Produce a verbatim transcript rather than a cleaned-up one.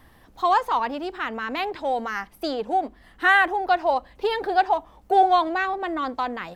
เพราะว่าสองอาทิตย์ที่ผ่านมาแม่งโทรมาสี่ทุ่มห้าทุ่มก็โทรเที่ยงคืนก็โทรกูงงมากว่ามันนอนตอนไหน